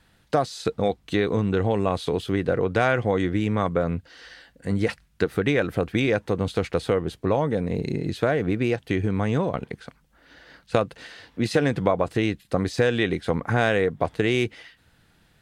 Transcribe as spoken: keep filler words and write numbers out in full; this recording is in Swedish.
och underhållas och så vidare. Och där har ju Vimab en, en jättefördel för att vi är ett av de största servicebolagen i, i Sverige. Vi vet ju hur man gör liksom. Så att vi säljer inte bara batteri utan vi säljer liksom, här är batteri,